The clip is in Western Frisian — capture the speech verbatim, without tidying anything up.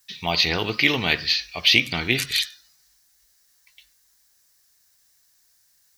Meitsje heel wat kilometers op syk nei wifkes.